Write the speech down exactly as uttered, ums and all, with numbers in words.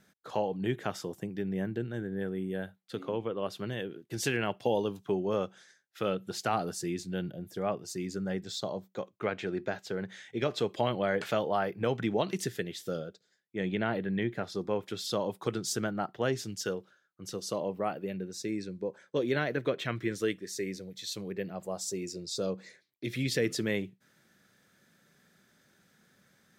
caught up Newcastle, I think, in the end, didn't they? They nearly uh, took over at the last minute. Considering how poor Liverpool were for the start of the season and, and throughout the season, they just sort of got gradually better. And it got to a point where it felt like nobody wanted to finish third. You know, United and Newcastle both just sort of couldn't cement that place until until sort of right at the end of the season. But look, United have got Champions League this season, which is something we didn't have last season. So if you say to me,